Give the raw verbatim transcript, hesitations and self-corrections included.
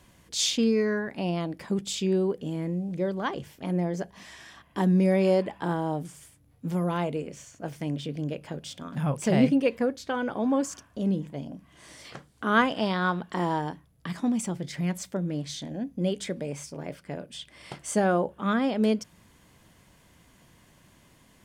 cheer and coach you in your life. And there's a myriad of varieties of things you can get coached on. Okay. So you can get coached on almost anything. I am a, I call myself a transformation, nature-based life coach. So I am into